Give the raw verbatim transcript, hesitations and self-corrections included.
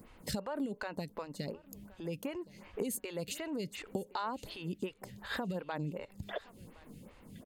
ਖਬਰ ਲੋਕਾਂ ਤੱਕ ਪਹੁੰਚਾਈ, ਲੇਕਿਨ ਇਸ ਇਲੈਕਸ਼ਨ ਵਿੱਚ ਉਹ ਆਪ ਹੀ ਇੱਕ ਖਬਰ ਬਣ ਗਏ।